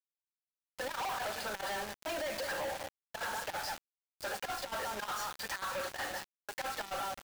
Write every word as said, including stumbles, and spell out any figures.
So now I want you to imagine something very difficult. That's the scout's job. So the scout's job is not to tackle or defend. The scout's job